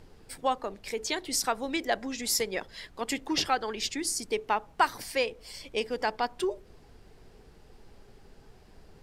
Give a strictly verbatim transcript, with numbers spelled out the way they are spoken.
froid comme chrétien, tu seras vomi de la bouche du Seigneur. Quand tu te coucheras dans l'Ichthus, si tu n'es pas parfait et que tu n'as pas tout,